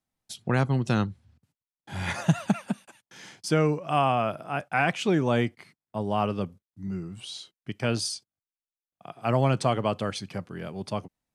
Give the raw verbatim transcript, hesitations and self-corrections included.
What happened with them? So uh, I, I actually like a lot of the moves because I don't want to talk about Darcy Kemper yet. We'll talk